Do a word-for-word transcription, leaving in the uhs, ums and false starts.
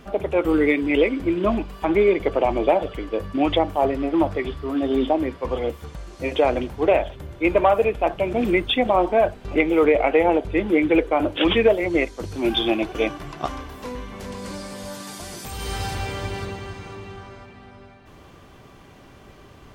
சம்பந்தப்பட்டவர்களுடைய நிலை இன்னும் அங்கீகரிக்கப்படாமல் தான் இருக்கிறது. மூன்றாம் பாலினரும் அத்தகைய சூழ்நிலையில் தான் இருப்பவர்கள் என்றாலும் கூட இந்த மாதிரி சட்டங்கள் நிச்சயமாக எங்களுடைய அடையாளத்தையும் எங்களுக்கான உந்துதலையும் ஏற்படுத்தும் என்று நினைக்கிறேன்.